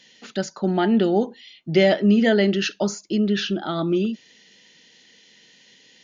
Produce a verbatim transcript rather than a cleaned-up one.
Das Kommando der Niederländisch-Ostindischen Armee